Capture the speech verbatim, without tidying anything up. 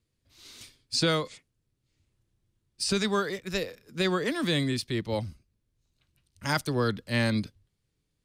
So, so they were they, they were interviewing these people afterward, and